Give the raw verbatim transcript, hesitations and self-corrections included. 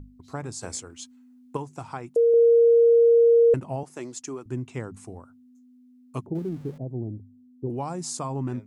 predecessors, both the height and all things to have been cared for. According to Evelyn, the wise Solomon